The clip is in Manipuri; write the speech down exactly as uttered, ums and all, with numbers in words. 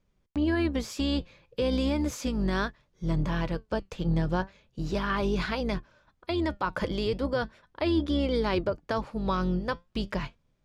ꯃꯤꯑꯣꯏꯕꯁꯤ ꯑꯦꯂꯤꯌꯟꯁꯤꯡꯅ ꯂꯥꯟꯗꯥꯔꯛꯄ ꯊꯦꯡꯅꯕ ꯌꯥꯏ ꯍꯥꯏꯅ ꯑꯩꯅ ꯄꯥꯈꯠꯂꯤ ꯑꯗꯨꯒ ꯑꯩꯒꯤ ꯂꯥꯏꯕꯛꯇ ꯍꯨꯃꯥꯡ ꯅꯞꯄꯤ ꯀꯥꯏ꯫